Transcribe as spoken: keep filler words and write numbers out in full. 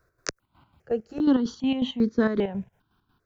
какие Россия Швейцария